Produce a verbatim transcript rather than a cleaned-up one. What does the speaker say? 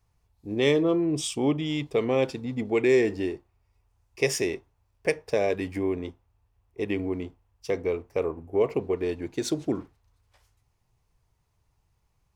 Nenam sodi tamati ɗiɗi boɗeje kese pettade joni eɗe ngoni caggal karot goto boɗejo kesupul.